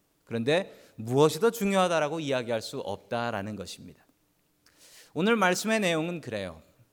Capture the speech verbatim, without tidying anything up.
그런데 무엇이 더 중요하다라고 이야기할 수 없다라는 것입니다. 오늘 말씀의 내용은 그래요.